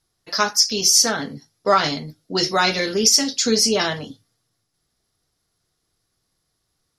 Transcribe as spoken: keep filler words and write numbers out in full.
Tchaikovsky's son, Brian, with writer Lisa Trusiani.